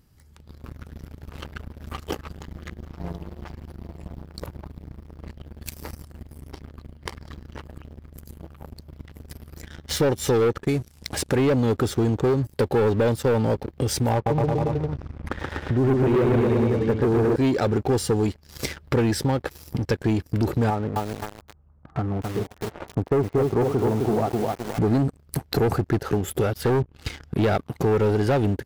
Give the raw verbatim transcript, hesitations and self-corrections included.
Сорт солодкий, з приємною кислинкою, такого збалансованого смаку. Дуже приємний такий абрикосовий присмак, такий духмяний. А ну, цей ще трохи зеленкуватий, бо він трохи підхрустує. А цей, я коли розрізав, він